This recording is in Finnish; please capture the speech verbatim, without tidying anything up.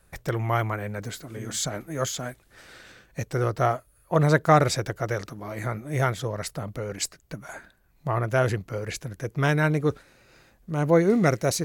Ettelun maailmanennätys oli jossain, jossain. Että tuota, onhan se karseita katseltavaa, ihan, ihan suorastaan pöyristyttävää. Mä olen täysin pöyristänyt. Että mä, enää, niin kuin, mä en voi ymmärtää,